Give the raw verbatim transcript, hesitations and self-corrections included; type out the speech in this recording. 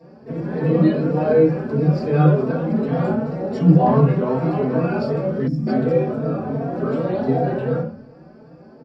Too long to go between the last three seasons.